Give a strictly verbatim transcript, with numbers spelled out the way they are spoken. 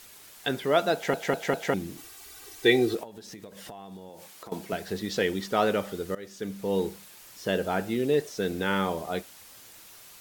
And throughout that tra- tra- tra- tra- things obviously got far more complex. As you say, we started off with a very simple set of ad units, and now I